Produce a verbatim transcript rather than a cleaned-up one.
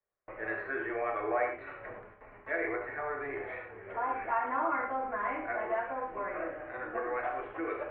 And it says you want a light. Eddie, what the hell are these? I, I know, aren't those nice? Uh, I got those for you. And what am I supposed to do with them?